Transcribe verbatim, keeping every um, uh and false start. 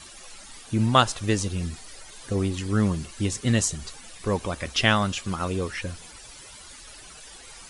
You must visit him. Though he is ruined, he is innocent, broke like a challenge from Alyosha.